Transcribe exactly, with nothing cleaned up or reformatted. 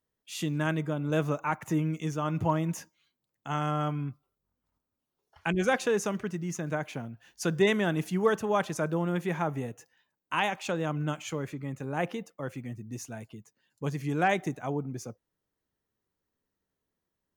shenanigan level acting is on point. Um, and there's actually some pretty decent action. So Damien, if you were to watch this, I don't know if you have yet. I actually am not sure if you're going to like it or if you're going to dislike it. But if you liked it, I wouldn't be surprised.